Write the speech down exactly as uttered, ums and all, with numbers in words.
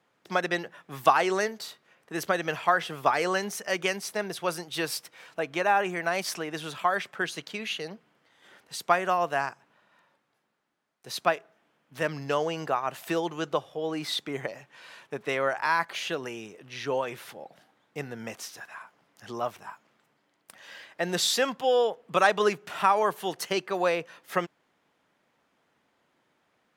This might have been violent. This might have been harsh violence against them. This wasn't just like, get out of here nicely. This was harsh persecution. Despite all that, despite them knowing God, filled with the Holy Spirit, that they were actually joyful in the midst of that. I love that. And the simple, but I believe powerful takeaway from